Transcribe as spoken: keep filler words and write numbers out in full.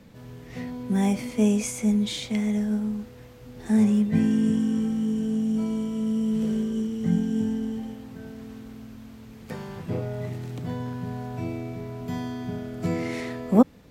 my face in shadow, honeybee.